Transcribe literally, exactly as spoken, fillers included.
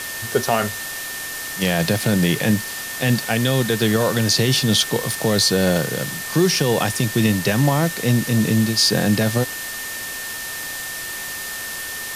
the time. Yeah, definitely. And and I know that your organization is, of course, uh, crucial, I think, within Denmark in, in, in this endeavor.